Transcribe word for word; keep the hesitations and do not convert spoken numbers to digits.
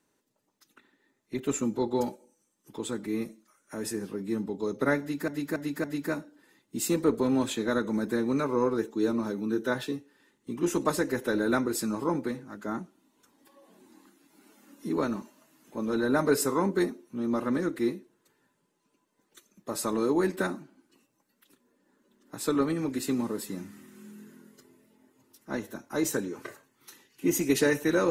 Esto es un poco cosa que a veces requiere un poco de práctica, práctica, práctica, y siempre podemos llegar a cometer algún error, descuidarnos de algún detalle. Incluso pasa que hasta el alambre se nos rompe acá. Y bueno, cuando el alambre se rompe, no hay más remedio que pasarlo de vuelta, hacer lo mismo que hicimos recién. Ahí está, ahí salió. Quiere decir que ya de este lado